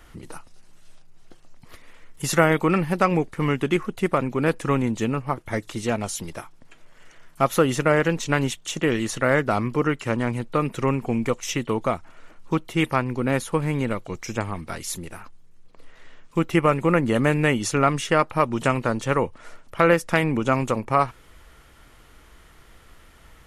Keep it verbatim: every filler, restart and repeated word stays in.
입니다. 이스라엘군은 해당 목표물들이 후티 반군의 드론인지는 밝히지 않았습니다. 앞서 이스라엘은 지난 이십칠일 이스라엘 남부를 겨냥했던 드론 공격 시도가 후티 반군의 소행이라고 주장한 바 있습니다. 후티 반군은 예멘 내 이슬람 시아파 무장단체로 팔레스타인 무장정파